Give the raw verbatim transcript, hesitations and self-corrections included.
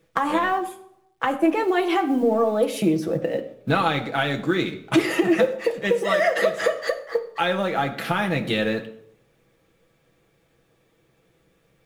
I have, I think I might have moral issues with it. No, I, I agree. It's like, it's, I like, I kind of get it.